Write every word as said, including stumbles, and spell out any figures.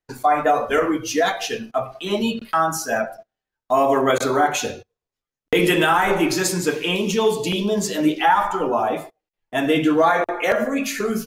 to find out their rejection of any concept of a resurrection. They denied the existence of angels, demons, and the afterlife, and they derived every truth